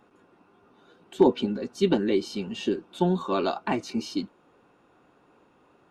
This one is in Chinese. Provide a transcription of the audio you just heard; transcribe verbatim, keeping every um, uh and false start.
作品的基本类型是综合了爱情喜剧、